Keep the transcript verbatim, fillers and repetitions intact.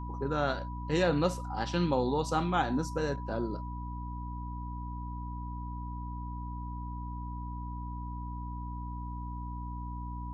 وكده. هي الناس عشان الموضوع سمع، الناس بدأت تقلق.